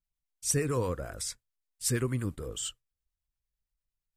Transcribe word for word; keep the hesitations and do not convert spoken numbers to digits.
Cero horas, cero minutos.